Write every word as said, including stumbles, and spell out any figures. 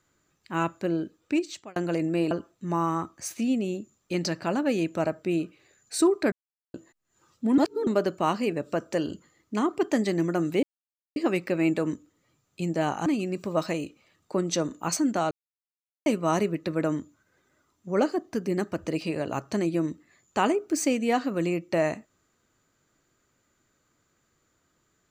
Apple, beach பழங்களின் மேல் மா, சீனி என்ற கலவையை பரப்பி சூட்ட முன்னூற்றி ஐம்பது பாகை வெப்பத்தில் நாற்பத்தஞ்சு நிமிடம் வேக வைக்க வேண்டும். இந்த இனிப்பு வகை கொஞ்சம் அசந்தால் வாரி விட்டுவிடும். உலகத்து தினப்பத்திரிகைகள் அத்தனையும் தலைப்பு செய்தியாக வெளியிட்ட